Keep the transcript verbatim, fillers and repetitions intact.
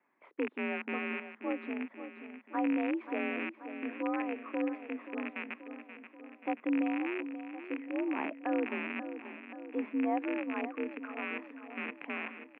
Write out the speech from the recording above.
Speaking of my misfortunes, I may say, before I close this letter, that the man to whom I owe them is never likely to cross my path.